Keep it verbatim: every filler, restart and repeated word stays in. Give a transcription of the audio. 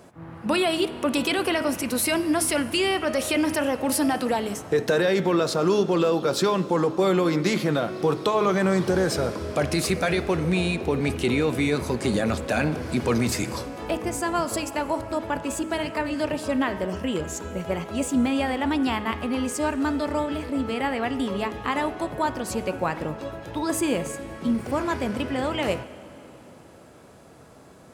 Voy a ir porque quiero que la Constitución no se olvide de proteger nuestros recursos naturales. Estaré ahí por la salud, por la educación, por los pueblos indígenas, por todo lo que nos interesa. Participaré por mí, por mis queridos viejos que ya no están y por mis hijos. Este sábado seis de agosto participa en el Cabildo Regional de Los Ríos, desde las diez y media de la mañana en el Liceo Armando Robles Rivera de Valdivia, Arauco cuatrocientos setenta y cuatro. Tú decides. Infórmate en doble u doble u doble u punto